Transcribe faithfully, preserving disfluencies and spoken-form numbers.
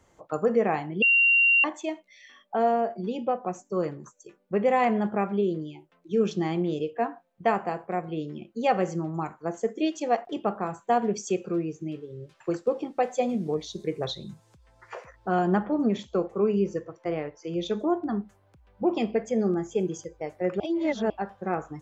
Выбираем либо по дате, либо по стоимости. Выбираем направление Южная Америка, дата отправления. Я возьму март двадцать третьего и пока оставлю все круизные линии. Пусть Booking подтянет больше предложений. Напомню, что круизы повторяются ежегодно. Booking подтянул на семьдесят пять предложений от разных